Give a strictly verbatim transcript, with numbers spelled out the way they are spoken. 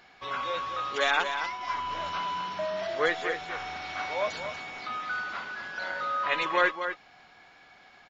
Yeah? Where's your... Any word?